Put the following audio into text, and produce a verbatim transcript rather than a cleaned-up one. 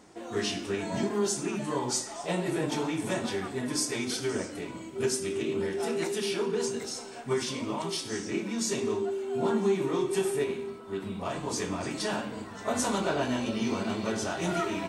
where she played numerous lead roles and eventually ventured into stage directing. This became her ticket to show business, where she launched her debut single, One Way Road to Fame, written by Jose Mari Chan. Pansamantala niyang iniwan ang bansa in the eighties.